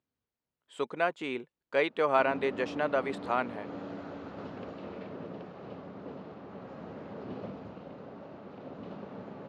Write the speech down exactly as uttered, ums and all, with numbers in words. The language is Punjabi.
ਸੁਖਨਾ ਝੀਲ ਕਈ ਤਿਉਹਾਰਾਂ ਦੇ ਜਸ਼ਨਾਂ ਦਾ ਵੀ ਸਥਾਨ ਹੈ।